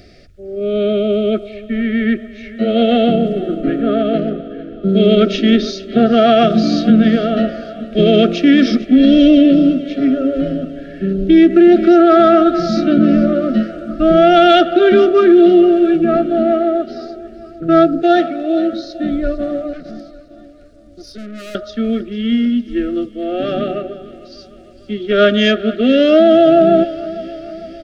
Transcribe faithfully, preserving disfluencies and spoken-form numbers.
Очи страстные, очи жгучие и прекрасные, как люблю я вас, как боюсь я вас. Знать увидел вас я не в доме,